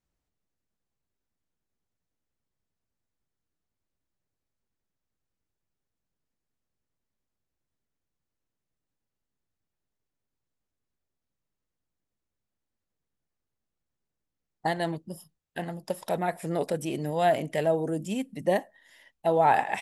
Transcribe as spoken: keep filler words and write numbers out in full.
انا متفق انا متفقه معك في النقطه دي، ان هو انت لو رضيت بده او ع-